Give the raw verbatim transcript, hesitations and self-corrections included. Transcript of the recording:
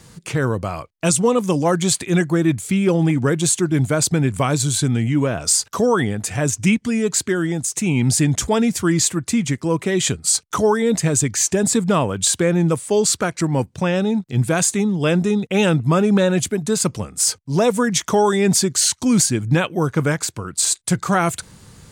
care about. As one of the largest integrated fee-only registered investment advisors in the U S, Corient has deeply experienced teams in twenty-three strategic locations. Corient has extensive knowledge spanning the full spectrum of planning, investing, lending, and money management disciplines. Leverage Corient's exclusive network of experts to craft